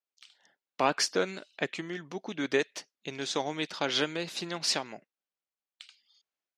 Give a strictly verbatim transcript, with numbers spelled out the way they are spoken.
Braxton accumule beaucoup de dettes et ne s'en remettra jamais financièrement.